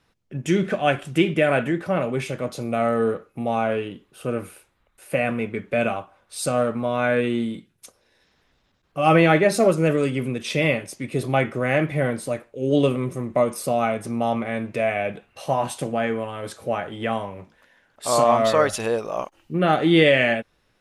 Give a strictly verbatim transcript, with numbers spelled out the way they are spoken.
do like deep down, I do kind of wish I got to know my sort of family a bit better. So my, I mean, I guess I was never really given the chance because my grandparents, like all of them from both sides, mum and dad, passed away when I was quite young. Oh, I'm sorry So to hear that. no, yeah.